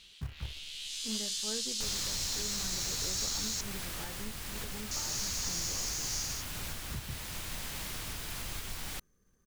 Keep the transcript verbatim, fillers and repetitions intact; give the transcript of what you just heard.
In der Folge wurde das ehemalige Oberamt in die Verwaltungsgliederung Basel eingeordnet.